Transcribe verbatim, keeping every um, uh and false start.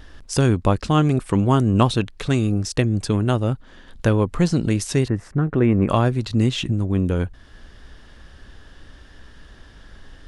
So, by climbing from one knotted, clinging stem to another, they were presently seated snugly in the ivied niche in the window.